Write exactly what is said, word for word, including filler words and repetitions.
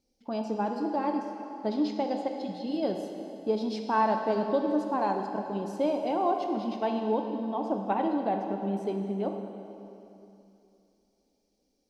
conhece vários lugares. Se a gente pega sete dias e a gente para, pega todas as paradas para conhecer, é ótimo. A gente vai em outro, nossa, vários lugares para conhecer, entendeu?